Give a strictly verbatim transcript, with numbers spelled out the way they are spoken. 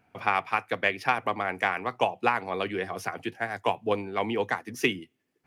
สภาพัฒน์กับแบงก์ชาติประมาณการว่ากรอบล่างของเราอยู่แถว สามจุดห้า กรอบบนเรามีโอกาสถึงสี่